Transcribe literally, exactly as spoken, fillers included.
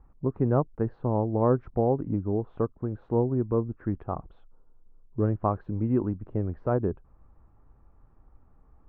Looking up, they saw a large bald eagle circling slowly above the treetops. Running Fox immediately became excited.